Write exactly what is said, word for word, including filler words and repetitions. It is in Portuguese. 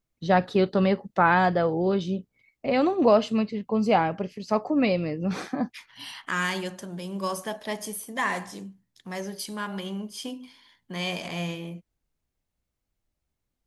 já que eu tô meio ocupada hoje. Eu não gosto muito de cozinhar, eu prefiro só comer mesmo. Ah, eu também gosto da praticidade, mas ultimamente, né, é,